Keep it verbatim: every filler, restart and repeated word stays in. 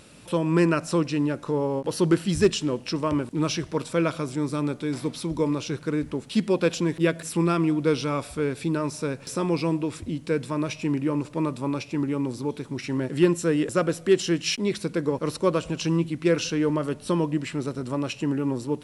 Co my na co dzień jako osoby fizyczne odczuwamy w naszych portfelach, a związane to jest z obsługą naszych kredytów hipotecznych, jak tsunami uderza w finanse samorządów i te dwanaście milionów, ponad dwanaście milionów złotych musimy więcej zabezpieczyć. Nie chcę tego rozkładać na czynniki pierwsze i omawiać, co moglibyśmy za te dwanaście milionów złotych